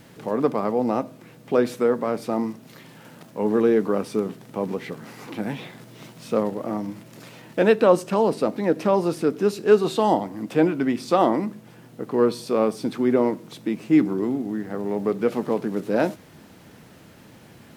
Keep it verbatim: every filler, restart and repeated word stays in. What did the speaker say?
part of the Bible, not placed there by some overly aggressive publisher, okay? So, um, and it does tell us something. It tells us that this is a song intended to be sung. Of course, uh, since we don't speak Hebrew, we have a little bit of difficulty with that.